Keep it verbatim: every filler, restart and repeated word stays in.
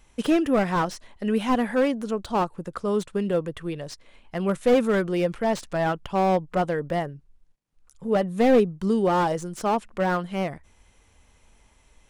They came to our house, and we had a hurried little talk with a closed window between us, and were favourably impressed by our tall brother Ben, who had very blue eyes and soft brown hair.